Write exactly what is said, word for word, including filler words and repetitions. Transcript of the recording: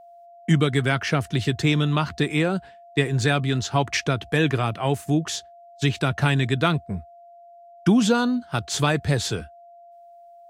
Über gewerkschaftliche Themen machte er, der in Serbiens Hauptstadt Belgrad aufwuchs, sich da keine Gedanken. Dusan hat zwei Pässe.